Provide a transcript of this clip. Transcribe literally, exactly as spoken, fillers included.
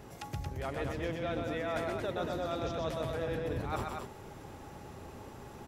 Wir haben jetzt hier wieder ein sehr internationales Starterfeld mit acht